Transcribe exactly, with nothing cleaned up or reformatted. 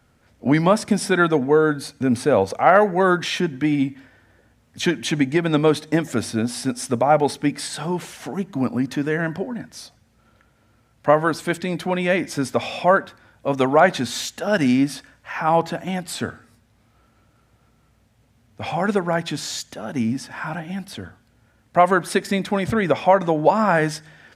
We must consider the words themselves. Our words should be, should, should be given the most emphasis, since the Bible speaks so frequently to their importance. Proverbs fifteen twenty-eight says, the heart of the righteous studies how to answer. The heart of the righteous studies how to answer. Proverbs sixteen twenty-three, the heart of the wise